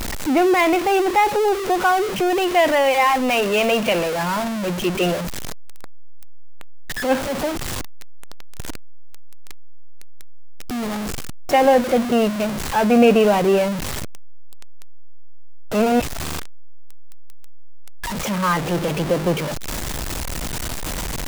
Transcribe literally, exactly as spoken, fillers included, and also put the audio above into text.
जब मैंने सही बताया तुम उसको काउंट क्यों नहीं कर रहे हो यार? नहीं ये नहीं चलेगा। हाँ ये चीटिंग है। चलो अच्छा ठीक है, अभी मेरी बारी है। अच्छा हाँ ठीक है ठीक है, पूछो।